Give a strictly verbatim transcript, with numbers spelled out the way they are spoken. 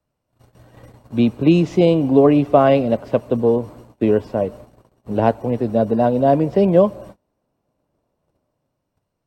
be pleasing, glorifying, and acceptable to your sight. Lahat pong ito dinadalangin namin sa inyo